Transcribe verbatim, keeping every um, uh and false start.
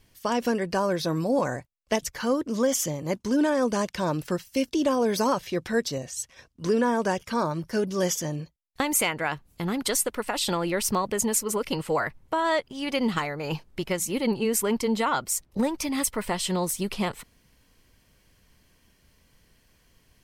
five hundred dollars or more, that's code LISTEN at Blue Nile dot com for fifty dollars off your purchase. Blue Nile dot com, code LISTEN. I'm Sandra, and I'm just the professional your small business was looking for. But you didn't hire me because you didn't use LinkedIn Jobs. LinkedIn has professionals you can't